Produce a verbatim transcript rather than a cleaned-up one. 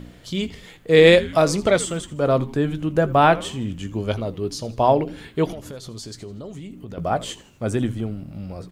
que é, as impressões que o Beraldo teve do debate de governador de São Paulo. Eu confesso a vocês que eu não vi o debate, mas ele viu um, uma,